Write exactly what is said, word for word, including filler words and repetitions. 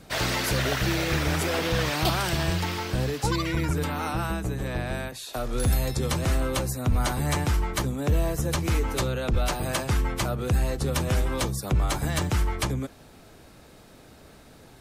सबकी नजर यहाँ है, हर चीज राज है। अब है जो है वो समा है, तुम रह सकी तो रबा है। अब है जो है वो समा है, तुम